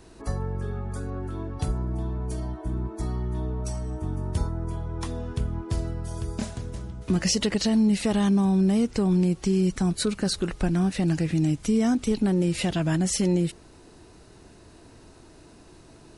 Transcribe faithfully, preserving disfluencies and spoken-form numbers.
Makasitraka trano ny fiarahanao aminay eto amin'ny ity tantsoroka skolompanao fianakaviana ity a tirina ny fiarabana sy ny